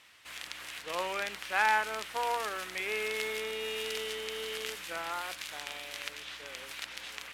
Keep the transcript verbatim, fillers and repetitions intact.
going sadder for me, the past.